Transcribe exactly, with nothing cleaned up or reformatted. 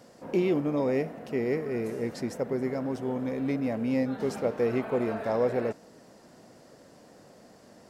Y uno no ve que eh, exista, pues, digamos, un lineamiento estratégico orientado hacia la